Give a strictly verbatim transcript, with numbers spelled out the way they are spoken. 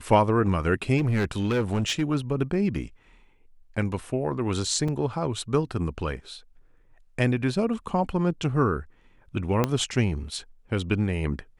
Father and mother came here to live when she was but a baby, and before there was a single house built in the place. And it is out of compliment to her that one of the streams has been named